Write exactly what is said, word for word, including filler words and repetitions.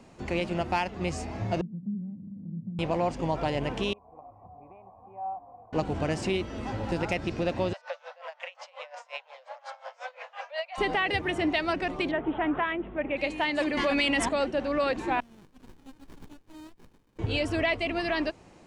que hi hagi una part més educativa i valors com el treball en equip, la convivència, la cooperació, tot aquest tipus de coses que ajuden a créixer i a ser millors persones. Aquesta tarda presentem el cartell dels seixanta anys perquè aquest any l'agrupament Escolta Dolors fa i es durà a terme durant dos